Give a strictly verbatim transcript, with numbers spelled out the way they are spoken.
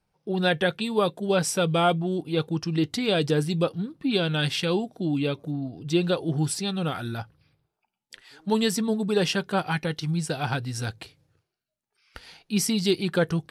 unatakiwa kuwa sababu ya kutuletea jaziba mpya na shauku ya kujenga uhusiano na Allah. Mwenyezi Mungu bila shaka atatimiza ahadi zake. Isije ikatokea